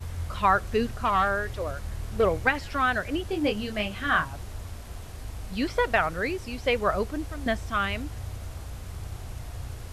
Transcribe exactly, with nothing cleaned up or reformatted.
cart, food cart, or little restaurant, or anything that you may have, you set boundaries. You say, we're open from this time